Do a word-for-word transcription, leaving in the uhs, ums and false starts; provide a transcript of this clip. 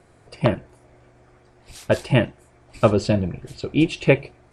tenth, a tenth of a centimeter. So each tick